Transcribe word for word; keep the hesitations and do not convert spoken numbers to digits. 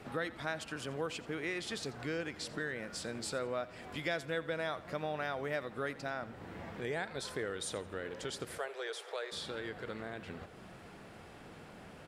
great pastors and worship people. It's just a good experience. And so uh, if you guys have never been out, come on out. We have a great time. The atmosphere is so great. It's just the friendliest place uh, you could imagine.